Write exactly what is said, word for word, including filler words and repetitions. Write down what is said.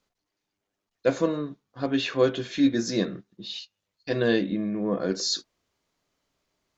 Davon habe ich heute viel gesehen, ich kenne ihn nur als